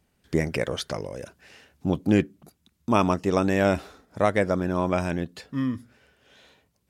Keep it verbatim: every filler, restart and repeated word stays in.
pienkerrostaloja. Mutta nyt maailmantilanne ja rakentaminen on vähän nyt mm.